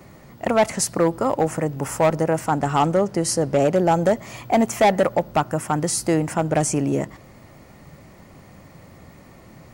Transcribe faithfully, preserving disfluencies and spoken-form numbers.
Er werd gesproken over het bevorderen van de handel tussen beide landen en het verder oppakken van de steun van Brazilië.